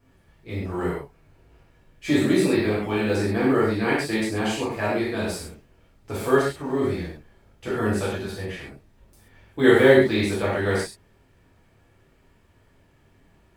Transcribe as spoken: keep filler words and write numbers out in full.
in Peru. She has recently been appointed as a member of the United States National Academy of Medicine, the first Peruvian to earn such a distinction. We are very pleased that Doctor Garcia